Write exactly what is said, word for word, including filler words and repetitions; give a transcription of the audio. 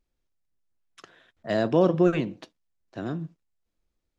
آه باوربوينت. تمام.